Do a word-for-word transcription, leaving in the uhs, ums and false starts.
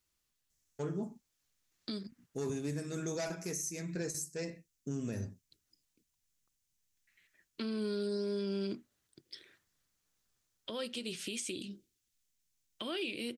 polvo, mm. o vivir en un lugar que siempre esté húmedo? Mm. ¡Ay, qué difícil! ¡Ay,